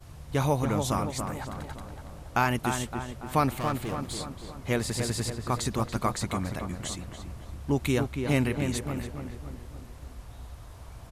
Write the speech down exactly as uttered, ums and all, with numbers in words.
ja hohdon saalistajat. Äänitys Funfly Films, Helsinki kaksituhattakaksikymmentäyksi. Lukija Henri Piispanen.